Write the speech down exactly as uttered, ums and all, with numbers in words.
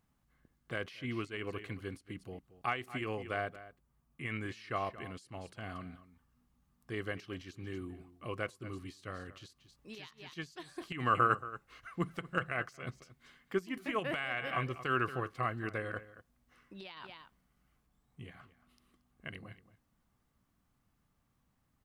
that she was able to convince people. I feel that in this shop in a small town, they eventually just knew, oh, that's the movie star. Just, just, yeah, just, yeah. just humor her with her accent, because you'd feel bad on the third or fourth time you're there. Yeah. Yeah. Yeah. Anyway.